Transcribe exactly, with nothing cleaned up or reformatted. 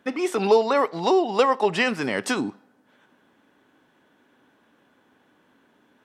There be some little, lyri- little lyrical gems in there, too.